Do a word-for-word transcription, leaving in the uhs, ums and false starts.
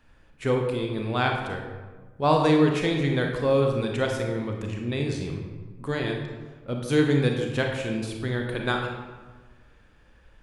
joking and laughter. While they were changing their clothes in the dressing room of the gymnasium, Grant, observing the dejection Springer could not